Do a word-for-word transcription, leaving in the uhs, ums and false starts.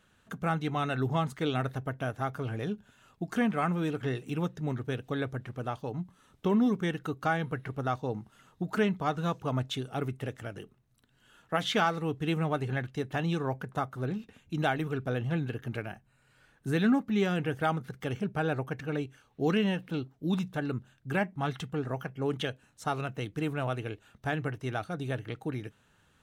பிராந்தியமான லுகான்ஸ்கில் நடத்தப்பட்ட தாக்குதல்களில் உக்ரைன் ராணுவ வீரர்கள் இருபத்தி மூன்று பேர் கொல்லப்பட்டிருப்பதாகவும் தொன்னூறு பேருக்கு காயம்பட்டிருப்பதாகவும் உக்ரைன் பாதுகாப்பு அமைச்சு அறிவித்திருக்கிறது. ரஷ்ய ஆதரவு பிரிவினவாதிகள் நடத்திய தனியொரு ராக்கெட் தாக்குதலில் இந்த அழிவுகள் பல நிகழ்ந்திருக்கின்றன. ஜெலனோபிலியா என்ற கிராமத்திற்கு அருகில் பல ராக்கெட்டுகளை ஒரே நேரத்தில் ஊதி தள்ளும் கிராட் மல்டிபிள் ராக்கெட் லான்ச்சர் சாதனத்தை பிரிவினவாதிகள் பயன்படுத்தியதாக அதிகாரிகள் கூறியிருக்கிறார்.